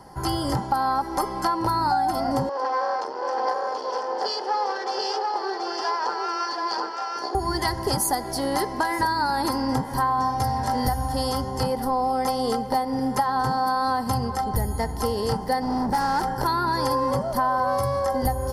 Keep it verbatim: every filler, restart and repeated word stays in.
पाप कमाइन रख सच बनाइन था लखे के रोणे गंदा हिन गंद के गंदा खाइन था।